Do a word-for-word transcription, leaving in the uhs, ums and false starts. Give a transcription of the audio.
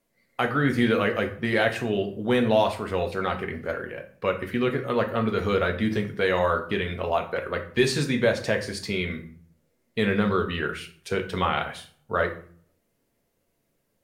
I agree with you that like like the actual win-loss results are not getting better yet. But if you look at like under the hood, I do think that they are getting a lot better. Like this is the best Texas team in a number of years to, to my eyes, right?